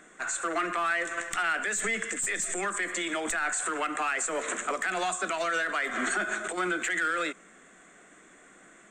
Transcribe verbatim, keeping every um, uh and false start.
For one pie. Uh, this week, it's, it's four fifty, no tax for one pie. So I kind of lost a dollar there by pulling the trigger early.